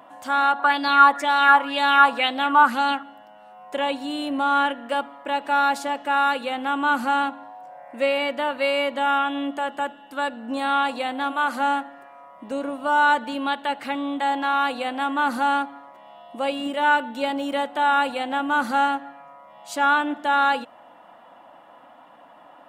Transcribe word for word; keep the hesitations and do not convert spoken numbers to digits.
स्थापनाचार्याय नमः त्रयीमार्गप्रकाशकाय नमः वेदवेदान्ततत्त्वज्ञाय नमः दुर्वादिमतखण्डनाय नमः वैराग्यनिरताय नमः शान्ताय